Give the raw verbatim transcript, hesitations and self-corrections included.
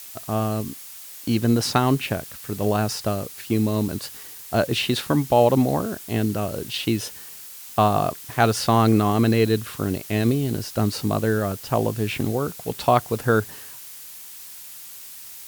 um, even the sound check for the last uh, few moments. Uh, she's from Baltimore, and uh, she's uh, had a song nominated for an Emmy and has done some other uh, television work. We'll talk with her